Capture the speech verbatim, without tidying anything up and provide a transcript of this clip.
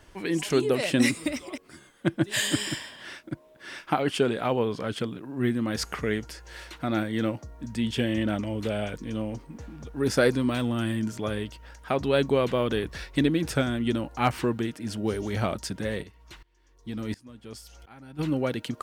Introduction. Actually, I was actually reading my script and I, you know, DJing and all that, you know, reciting my lines. Like, how do I go about it? In the meantime, you know, Afrobeat is where we are today. You know, it's not just, and I don't know why they keep